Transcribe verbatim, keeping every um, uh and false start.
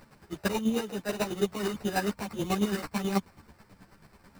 El premio que otorga el Grupo de Ciudades Patrimonio de España